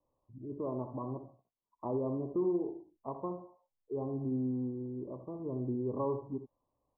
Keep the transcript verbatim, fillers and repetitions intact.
Itu enak banget. Ayamnya tuh apa yang di apa yang di roast gitu.